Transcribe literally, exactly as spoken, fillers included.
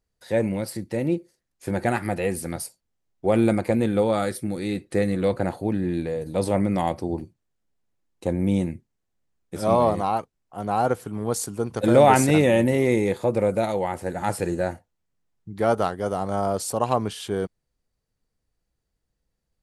تخيل ممثل تاني في مكان احمد عز مثلا، ولا مكان اللي هو اسمه ايه التاني اللي هو كان اخوه اللي اصغر منه على طول، كان مين؟ اسمه اه انا ايه؟ عارف، انا عارف الممثل ده، انت اللي هو فاهم، بس عينيه يعني. عينيه خضرة ده او عسل عسلي ده. جدع جدع، انا الصراحة مش